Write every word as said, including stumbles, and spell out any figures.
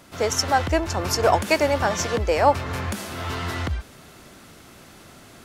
개수만큼 점수를 얻게 되는 방식인데요.